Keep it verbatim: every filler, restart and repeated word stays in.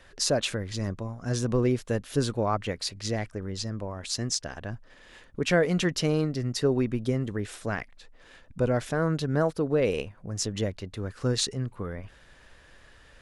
such, for example, as the belief that physical objects exactly resemble our sense data, which are entertained until we begin to reflect, but are found to melt away when subjected to a close inquiry.